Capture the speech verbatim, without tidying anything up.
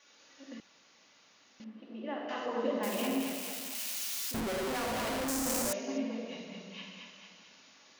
Chị nghĩ là qua câu chuyện này em, em nhớ theo em